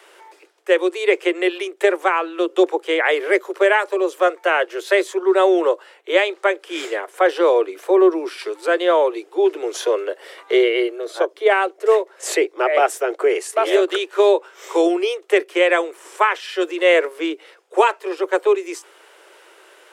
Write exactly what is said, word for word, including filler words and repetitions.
Devo dire che nell'intervallo, dopo che hai recuperato lo svantaggio, sei sull'uno a uno e hai in panchina Fagioli, Foloruscio, Zanioli, Gudmundsson e non so chi altro. Sì, ma eh, bastano questi. Io eh. dico, con un Inter che era un fascio di nervi, quattro giocatori di